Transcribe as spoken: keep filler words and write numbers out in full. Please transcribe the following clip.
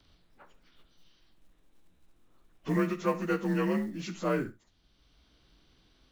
도널드 트럼프 대통령은 이십사일